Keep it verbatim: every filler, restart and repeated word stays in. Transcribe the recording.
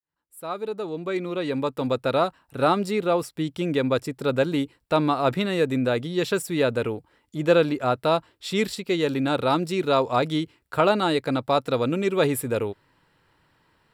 ಸಾವಿರದ ಒಂಬೈನೂರ ಎಂಬತ್ತೊಂಬತ್ತರ, ರಾಮ್ಜೀ ರಾವ್ ಸ್ಪೀಕಿಂಗ್, ಎಂಬ ಚಿತ್ರದಲ್ಲಿ ತಮ್ಮ ಅಭಿನಯದಿಂದಾಗಿ ಯಶಸ್ವಿಯಾದರು, ಇದರಲ್ಲಿ ಆತ ಶೀರ್ಷಿಕೆಯಲ್ಲಿನ ರಾಮ್ಜೀ ರಾವ್ ಆಗಿ ಖಳನಾಯಕನ ಪಾತ್ರವನ್ನು ನಿರ್ವಹಿಸಿದರು.